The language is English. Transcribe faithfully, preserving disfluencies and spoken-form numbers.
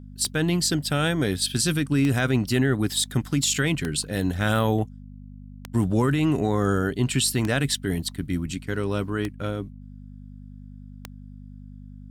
spending some time, specifically having dinner with complete strangers, and how rewarding or interesting that experience could be. Would you care to elaborate? Uh...